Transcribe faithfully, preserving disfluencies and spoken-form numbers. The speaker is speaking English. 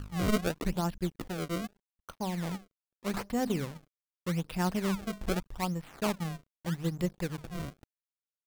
neighbor could not be colder, calmer, or steadier than the countenance he put upon the sudden and vindictive approach.